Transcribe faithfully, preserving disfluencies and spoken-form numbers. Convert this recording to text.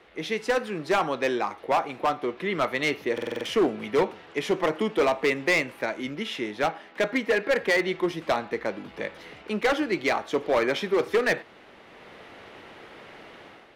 E se ci aggiungiamo dell'acqua, in quanto il clima a Venezia è umido e soprattutto la pendenza in discesa, capite il perché di così tante cadute. In caso di ghiaccio poi la situazione è